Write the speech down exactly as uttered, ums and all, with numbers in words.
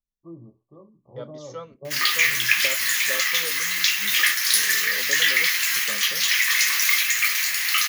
duymuştum. O ya biz şu an, ben... şu an ders, derste verdiğimiz için e, odanın eve çıktı kanka.